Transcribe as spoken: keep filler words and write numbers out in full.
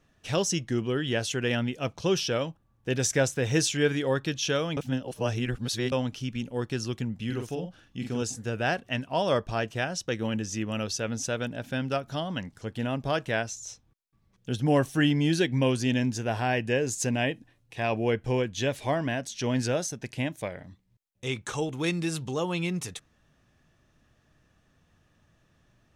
Kelsey Gubler yesterday on the Up Close show. They discussed the history of the Orchid Show and keeping orchids looking beautiful. You can listen to that and all our podcasts by going to z ten seventy-seven f m dot com and clicking on podcasts. There's more free music moseying into the high des tonight. Cowboy poet Jeff Harmatz joins us at the campfire. A cold wind is blowing into... T-